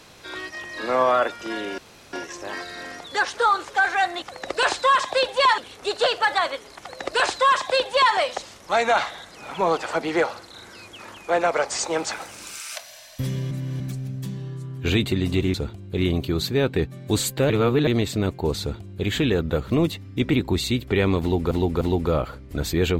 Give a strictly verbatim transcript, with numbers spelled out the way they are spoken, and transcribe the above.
Ну, артист, а? Да что он скаженный? Да что ж ты делаешь? Детей подавит! Да что ж ты делаешь? Война! Молотов объявил. Война, братцы, с немцем. Жители Деревца, Реньки у Святы, устали во время сенокоса, решили отдохнуть и перекусить прямо в, луга, в, луга, в лугах, на свежем